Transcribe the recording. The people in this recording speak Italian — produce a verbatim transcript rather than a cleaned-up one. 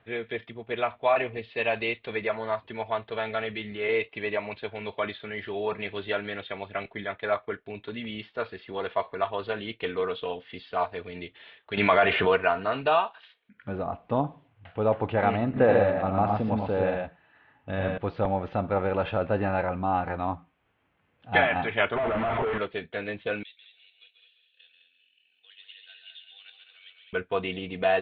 per, per tipo per l'acquario che si era detto, vediamo un attimo quanto vengano i biglietti, vediamo un secondo quali sono i giorni, così almeno siamo tranquilli anche da quel punto di vista, se si vuole fare quella cosa lì, che loro sono fissate, quindi, quindi magari ci vorranno andare. Esatto. Poi dopo chiaramente al massimo se eh, possiamo sempre avere la scelta di andare al mare, no? Eh, Certo, eh. certo, vabbè, ma quello te- tendenzialmente, voglio dire, da Lisbona, sicuramente un bel po' di lì di bello.